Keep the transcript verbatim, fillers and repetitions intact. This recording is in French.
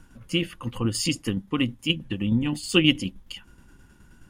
actif contre le système politique de l'Union soviétique.